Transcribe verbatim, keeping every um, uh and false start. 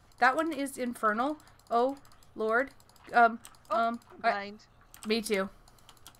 That one is infernal. Oh, Lord. Um, oh, um. blind. I, me too.